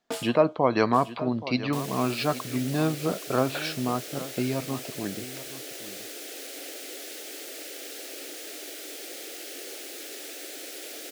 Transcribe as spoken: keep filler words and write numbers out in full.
Giù dal podio ma a punti giungono Jacques Villeneuve, Ralf Schumacher e Jarno Trulli.